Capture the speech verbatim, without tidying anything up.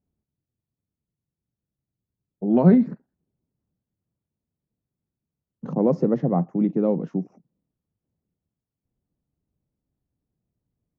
والله. خلاص يا باشا ابعتهولي كده وابقى اشوفه.